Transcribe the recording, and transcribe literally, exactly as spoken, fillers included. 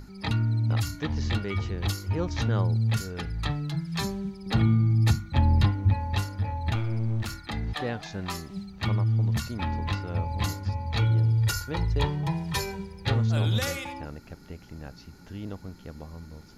Nou, dit is een beetje heel snel de versen vanaf honderdtien tot uh, honderddrieëntwintig. En dan snel gaan. Ik heb declinatie drie nog een keer behandeld.